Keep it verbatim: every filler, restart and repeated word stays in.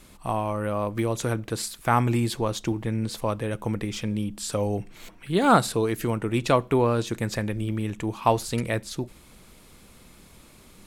or uh, we also help the families who are students for their accommodation needs. So yeah, so if you want to reach out to us, you can send an email to housing at